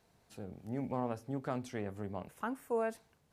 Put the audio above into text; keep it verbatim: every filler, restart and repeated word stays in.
So new, more or less new country every month. Frankfurt.